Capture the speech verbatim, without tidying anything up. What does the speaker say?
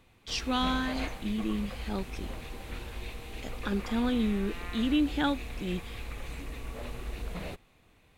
Try eating healthy. I'm telling you, eating healthy